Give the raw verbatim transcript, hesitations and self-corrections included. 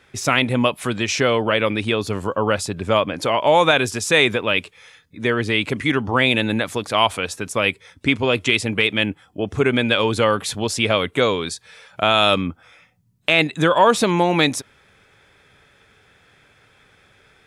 signed him up for this show right on the heels of Arrested Development. So all of that is to say that, like, there is a computer brain in the Netflix office that's like, people like Jason Bateman, we'll put him in the Ozarks, we'll see how it goes. Um, and there are some moments